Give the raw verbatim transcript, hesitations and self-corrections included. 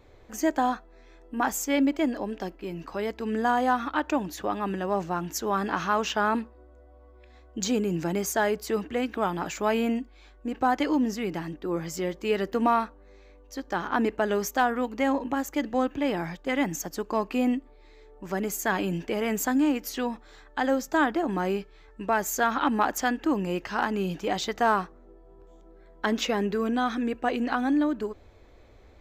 zeta ma se miten om takin khoya tumlaya atong chuangam lawa wang chuan a hausham jinin Vanessa chu playground a shwain mi pate umzui dan tur zirtir tuma chuta ami palo star ruk deu basketball player Terence sachukokin Vanessa in Terence angei chu alo star deu mai basa ama chantu ngei kha ani ti asheta an chandu na mi pa in angan lo du